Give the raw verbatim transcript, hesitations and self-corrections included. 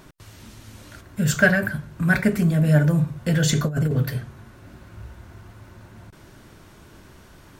Euskarak marketina behar du, erosiko badigute.